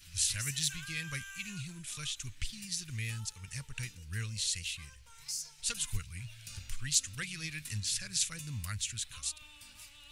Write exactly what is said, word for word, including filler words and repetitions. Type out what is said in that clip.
The savages began by eating human flesh to appease the demands of an appetite rarely satiated. Subsequently, the priest regulated and satisfied the monstrous custom.